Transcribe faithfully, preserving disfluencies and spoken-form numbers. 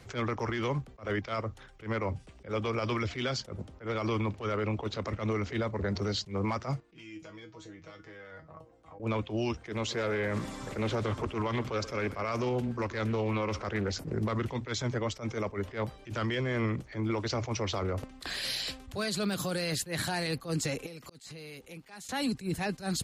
hacer el recorrido para evitar, primero, las doble, doble filas. En el Galdós no puede haber un coche aparcando doble fila porque entonces nos mata. Y también pues evitar que un autobús que no sea de que no sea de transporte urbano pueda estar ahí parado, bloqueando uno de los carriles. Va a haber con presencia constante de la policía y también en, en lo que es Alfonso el Sabio. Pues lo mejor es dejar el coche, el coche en casa y utilizar el transporte